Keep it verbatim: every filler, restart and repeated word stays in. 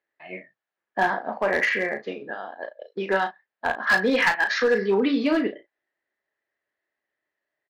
白人，呃，或者是这个一个呃很厉害的说着流利英语的人。